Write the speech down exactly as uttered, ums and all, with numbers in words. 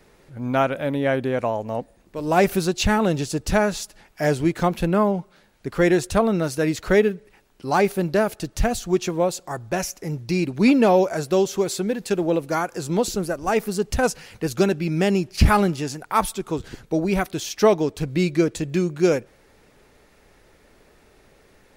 Not any idea at all, nope. But life is a challenge. It's a test. As we come to know, the Creator is telling us that He's created life and death to test which of us are best indeed. We know, as those who are submitted to the will of God, as Muslims, that life is a test. There's going to be many challenges and obstacles, but we have to struggle to be good, to do good.